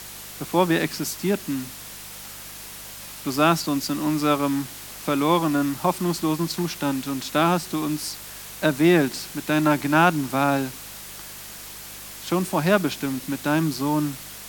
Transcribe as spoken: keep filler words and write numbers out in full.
bevor wir existierten. Du sahst uns in unserem verlorenen, hoffnungslosen Zustand und da hast du uns erwählt mit deiner Gnadenwahl, schon vorherbestimmt mit deinem Sohn